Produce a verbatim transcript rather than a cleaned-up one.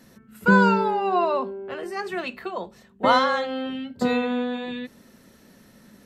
four. And it sounds really cool. One, two,